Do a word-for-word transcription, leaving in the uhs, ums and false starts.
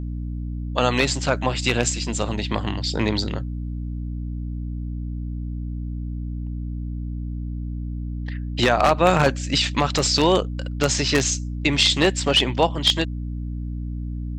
Und am nächsten Tag mache ich die restlichen Sachen, die ich machen muss, in dem Sinne. Ja, aber halt, ich mache das so, dass ich es im Schnitt, zum Beispiel im Wochenschnitt,